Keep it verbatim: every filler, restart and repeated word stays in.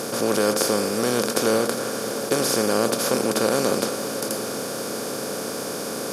wurde er zum Minute Clerk im Senat von Utah ernannt.